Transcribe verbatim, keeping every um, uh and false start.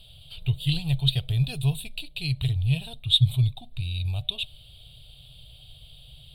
Το χίλια εννιακόσια πέντε δόθηκε και η πρεμιέρα του συμφωνικού ποίηματος